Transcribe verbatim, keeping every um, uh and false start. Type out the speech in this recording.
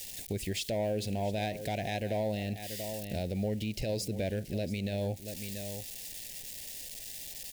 with your stars and all that. Got to add it all in. Uh, the more details, the better. Let me know. Let me know.